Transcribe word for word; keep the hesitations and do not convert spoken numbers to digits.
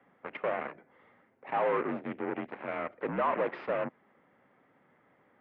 I tried. Power is the ability to have, and not like some